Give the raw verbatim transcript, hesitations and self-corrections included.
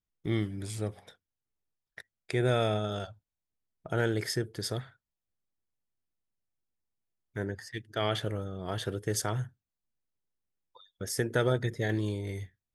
امم بالظبط كده. انا اللي كسبت صح؟ انا كسبت عشرة عشرة تسعة. بس انت بقى كانت يعني